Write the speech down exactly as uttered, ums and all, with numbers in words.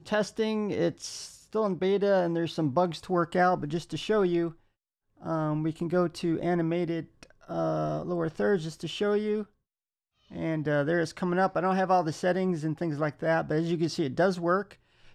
testing. It's still in beta and there's some bugs to work out, but just to show you, um, we can go to animated uh, lower thirds just to show you. And uh, there it's coming up. I don't have all the settings and things like that, but as you can see, it does work.